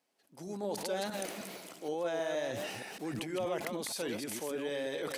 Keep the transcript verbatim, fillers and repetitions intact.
God måte, og eh, hvor du har vært med å sørge for eh,